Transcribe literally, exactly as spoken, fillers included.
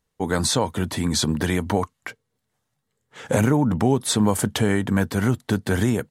såg han saker och ting som drev bort. En roddbåt som var förtöjd med ett ruttet rep